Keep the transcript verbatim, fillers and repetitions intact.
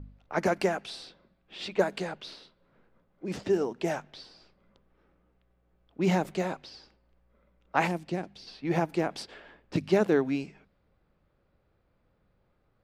I got gaps. She got gaps. We fill gaps. We have gaps. I have gaps. You have gaps. Together we